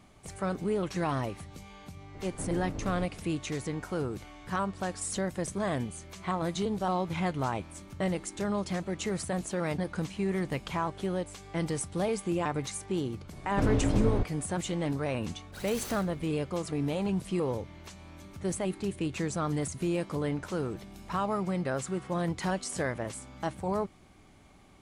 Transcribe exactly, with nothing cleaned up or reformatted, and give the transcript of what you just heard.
It's front-wheel drive. Its electronic features include complex surface lens, halogen bulb headlights, an external temperature sensor and a computer that calculates and displays the average speed, average fuel consumption and range, based on the vehicle's remaining fuel. The safety features on this vehicle include power windows with one-touch service, a four